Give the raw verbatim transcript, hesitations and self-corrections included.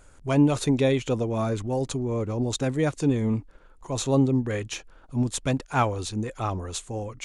When not engaged otherwise, Walter would, almost every afternoon, cross London Bridge and would spend hours in the Armourer's Forge.